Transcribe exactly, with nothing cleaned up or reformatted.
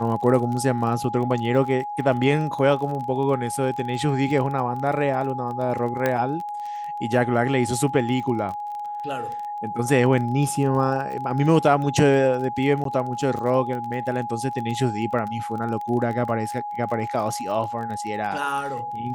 no me acuerdo cómo se llamaba su otro compañero, que, que también juega como un poco con eso de Tenacious D, que es una banda real, una banda de rock real, y Jack Black le hizo su película. Claro. Entonces es buenísima. A mí me gustaba mucho de, de pibe, me gustaba mucho el rock, el metal, entonces Tenacious D para mí fue una locura que aparezca, que aparezca Ozzy Osbourne, así era claro.